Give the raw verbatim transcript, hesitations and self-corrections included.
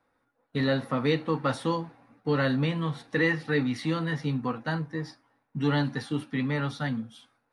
El alfabeto pasó por al menos tres revisiones importantes durante sus primeros años.